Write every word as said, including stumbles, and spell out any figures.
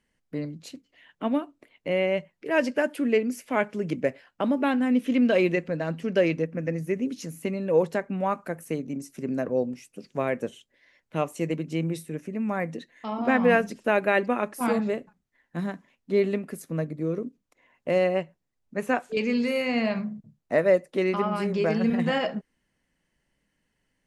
benim için. Ama e, birazcık daha türlerimiz farklı gibi. Ama ben hani film de ayırt etmeden, tür de ayırt etmeden izlediğim için seninle ortak muhakkak sevdiğimiz filmler olmuştur, vardır. Tavsiye edebileceğim bir sürü film vardır. Ben Aa, birazcık daha galiba aksiyon süper. ve aha, gerilim kısmına gidiyorum. E, mesela Gerilim. evet, Aa, gerilimciyim ben. gerilimde